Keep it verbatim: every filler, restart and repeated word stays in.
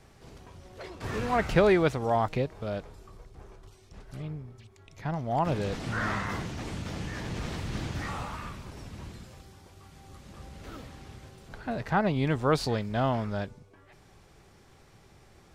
Didn't want to kill you with a rocket, but I mean, you kind of wanted it. You know? Kind of, kind of universally known that